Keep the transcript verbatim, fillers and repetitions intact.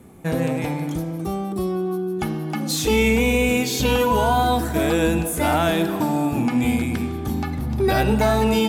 其实我很在乎你，难道你